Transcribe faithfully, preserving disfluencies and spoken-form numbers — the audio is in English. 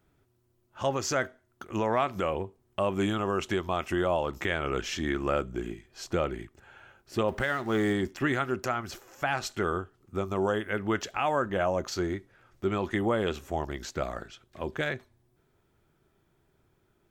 Helvesek Laurando of the University of Montreal in Canada. She led the study. So apparently three hundred times faster than the rate at which our galaxy, the Milky Way, is forming stars. Okay?